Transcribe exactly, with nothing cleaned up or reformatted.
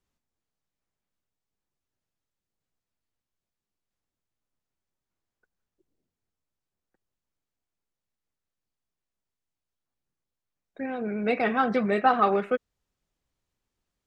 对啊，没赶上就没办法。我说